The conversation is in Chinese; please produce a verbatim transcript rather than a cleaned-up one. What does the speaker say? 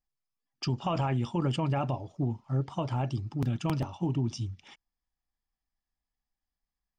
主炮塔以厚的装甲保护，而炮塔顶部的装甲厚度仅